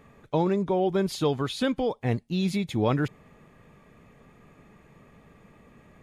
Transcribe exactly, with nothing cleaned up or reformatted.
Owning gold and silver, simple and easy to understand.